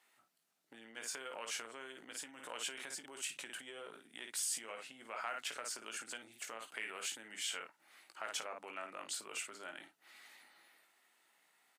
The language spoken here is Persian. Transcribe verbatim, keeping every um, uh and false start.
مثل عاشق مثل این که عاشق کسی باشی که توی یک سیاهی و هر چقدر صداش بزنی هیچ وقت پیداش نمیشه، هر چقدر بلندم صداش بزنی.